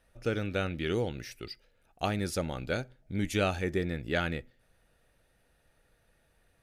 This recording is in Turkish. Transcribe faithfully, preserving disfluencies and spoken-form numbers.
şartlarından biri olmuştur. Aynı zamanda mücahedenin yani